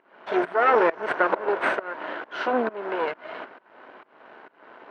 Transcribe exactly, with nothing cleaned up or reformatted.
залы, они становятся шумными,